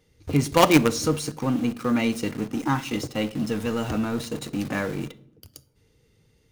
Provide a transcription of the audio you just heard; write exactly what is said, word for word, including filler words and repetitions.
His body was subsequently cremated with the ashes taken to Villahermosa to be buried.